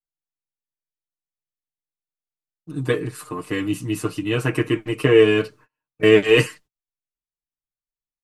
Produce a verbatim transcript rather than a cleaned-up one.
De- es como que mis, misoginia, o sea, que tiene que ver. Eh,